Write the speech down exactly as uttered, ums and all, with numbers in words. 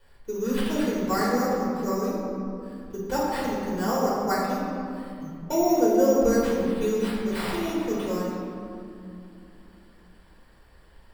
De rugzak in de baarmoeder van de koning, de tak van het kanaal waar quacking, and all the little birds in the fields were singing for joy.